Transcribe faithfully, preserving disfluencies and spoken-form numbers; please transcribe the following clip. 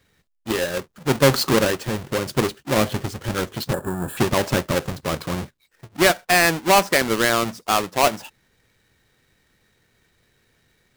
Yeah, the Bucs scored eighteen points, but it's largely because the Penrith just not really fit. I'll take Dolphins by twenty. Yep, and last game of the rounds, uh, the Titans